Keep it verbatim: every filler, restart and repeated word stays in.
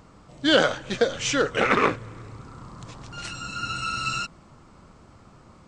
Yeah, yeah, sure.